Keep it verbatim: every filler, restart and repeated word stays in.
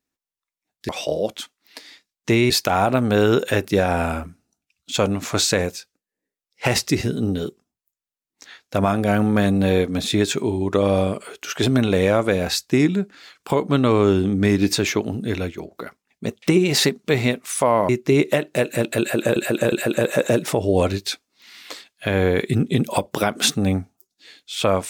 Det er hårdt. Det starter med, at jeg sådan får sat hastigheden ned. Der er mange gange, man, man siger til otter, du skal simpelthen lære at være stille. Prøv med noget meditation eller yoga. Men det er simpelthen for, det er alt, alt, alt, alt, alt, alt, alt, alt, alt, alt, alt for hurtigt. Øh, en, en opbremsning. Så